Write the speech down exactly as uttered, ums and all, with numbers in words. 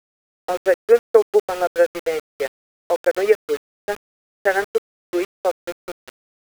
Els adjunts que ocupen la presidència o que no hi afluixen seran substituïts pels seus successors.